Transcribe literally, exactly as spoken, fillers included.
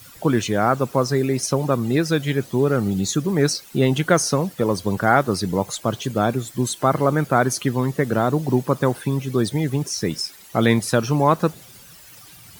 colegiado após a eleição da mesa diretora no início do mês e a indicação pelas bancadas e blocos partidários dos parlamentares que vão integrar o grupo até o fim de dois mil e vinte e seis. Além de Sérgio Mota,